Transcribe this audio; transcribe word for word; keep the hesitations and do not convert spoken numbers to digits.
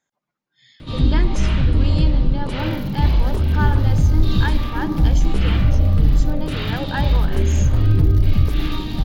Llant tfelwiyin niḍen n Apple qqaren-asen iPad, acu kan, ttun anagraw iOS.